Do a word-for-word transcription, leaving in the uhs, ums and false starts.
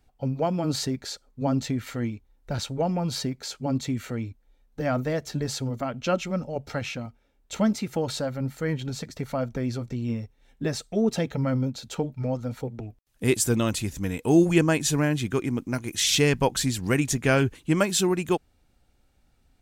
on one one six, one two three. That's one one six, one two three. They are there to listen without judgment or pressure, twenty-four seven, three hundred sixty-five days of the year. Let's all take a moment to talk more than football. It's the ninetieth minute. All your mates around, you got your McNuggets share boxes ready to go. Your mates already got